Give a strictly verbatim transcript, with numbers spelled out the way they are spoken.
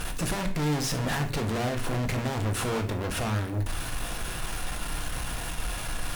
The fact is, an active life one cannot afford to refine.